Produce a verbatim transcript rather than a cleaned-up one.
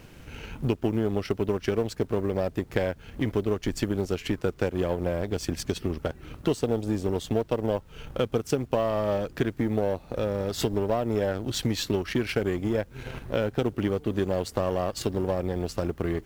Dopolnjujemo še področje romske problematike in področje civilne zaščite ter javne gasilske službe. To se nam zdi zelo smotrno, predvsem pa krepimo sodelovanje v smislu širše regije, kar vpliva tudi na ostala sodelovanja in ostale projekte.